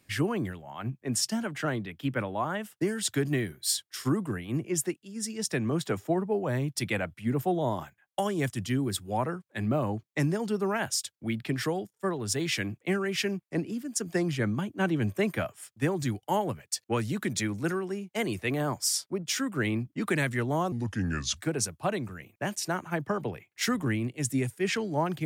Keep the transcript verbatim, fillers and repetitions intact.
enjoying your lawn instead of trying to keep it alive? There's good news. TruGreen is the easiest and most affordable way to get a beautiful lawn. All you have to do is water and mow, and they'll do the rest. Weed control, fertilization, aeration, and even some things you might not even think of. They'll do all of it, while you can do literally anything else. With TruGreen, you can have your lawn looking as good as a putting green. That's not hyperbole. TruGreen is the official lawn care